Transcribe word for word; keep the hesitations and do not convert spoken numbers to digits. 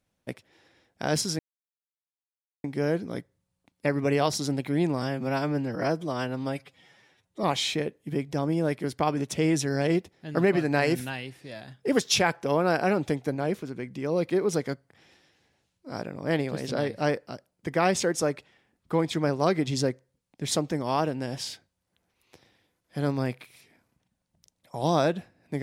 like, uh, this isn't good. Like, everybody else is in the green line, but I'm in the red line. I'm like, oh shit, you big dummy. Like, it was probably the taser, right? And or maybe the knife. The knife, yeah. It was checked though. And I, I don't think the knife was a big deal. Like, it was like a, I don't know. Anyways, I, I, I, the guy starts like going through my luggage. He's like, there's something odd in this. And I'm like, odd?